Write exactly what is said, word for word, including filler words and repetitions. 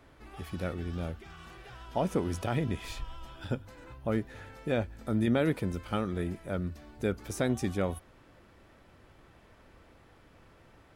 if you don't really know. I thought it was Danish. I, yeah, and the Americans apparently, um, the percentage of